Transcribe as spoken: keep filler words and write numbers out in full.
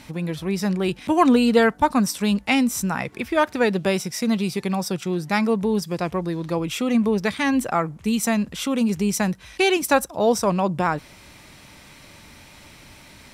wingers recently, Born Leader, Puck on String, and Snipe. If you activate the basic synergies, you can also choose Dangle boost, but I probably would go with Shooting boost. The hands are decent, shooting is decent, hitting stats also not bad.